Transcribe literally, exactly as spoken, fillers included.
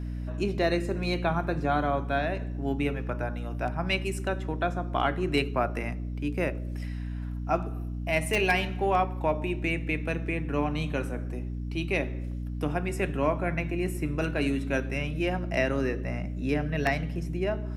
इस डायरेक्शन में ये कहाँ तक जा रहा होता है वो भी हमें पता नहीं होता। हम एक इसका छोटा सा पार्ट ही देख पाते हैं, ठीक है। अब ऐसे लाइन को आप कॉपी पे पेपर पे ड्रॉ नहीं कर सकते, ठीक है। तो हम इसे ड्रॉ करने के लिए सिंबल का यूज करते हैं। ये हम एरो देते हैं, ये हमने लाइन खींच दिया